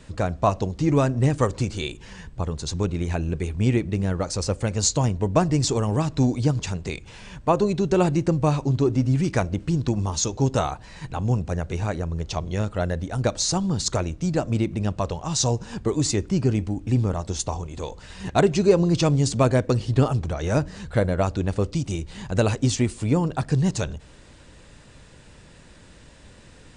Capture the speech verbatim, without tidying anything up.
Kan patung tiruan Nefertiti. Patung tersebut dilihat lebih mirip dengan raksasa Frankenstein berbanding seorang ratu yang cantik. Patung itu telah ditempah untuk didirikan di pintu masuk kota. Namun banyak pihak yang mengecamnya kerana dianggap sama sekali tidak mirip dengan patung asal berusia tiga ribu lima ratus tahun itu. Ada juga yang mengecamnya sebagai penghinaan budaya kerana Ratu Nefertiti adalah isteri Phryne Akhenaten.